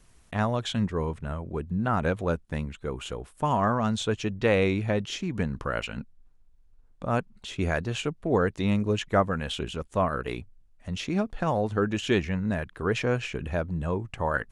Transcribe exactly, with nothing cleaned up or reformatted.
Alexandrovna would not have let things go so far on such a day had she been present. But she had to support the English governess's authority, and she upheld her decision that Grisha should have no tart.